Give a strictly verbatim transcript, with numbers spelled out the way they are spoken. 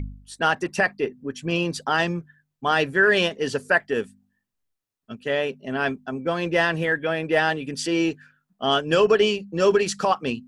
It's not detected, which means I'm, my variant is effective. Okay, and I'm, I'm going down here, going down. You can see uh, nobody, nobody's caught me.